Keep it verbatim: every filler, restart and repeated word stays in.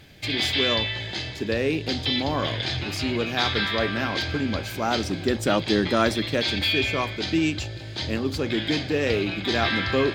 It'll swell today and tomorrow. We'll see what happens. Right now it's pretty much flat as it gets out there. Guys are catching fish off the beach, and it looks like a good day to get out in the boat